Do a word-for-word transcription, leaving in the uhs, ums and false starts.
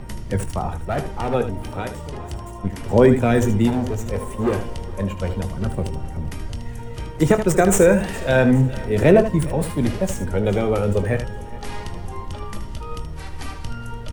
F zwei acht bleibt, aber die Freistellung, die Streukreise liegen bis F vier entsprechend auf einer Vollformatkammer. Ich habe das Ganze ähm, relativ ausführlich testen können, da wären wir bei unserem Heft